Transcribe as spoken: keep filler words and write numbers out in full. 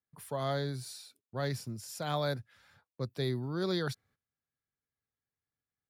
fries, rice, and salad, but they really are